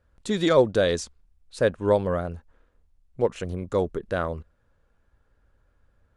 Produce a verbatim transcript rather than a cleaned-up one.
"To the old days," said Romoran, watching him gulp it down.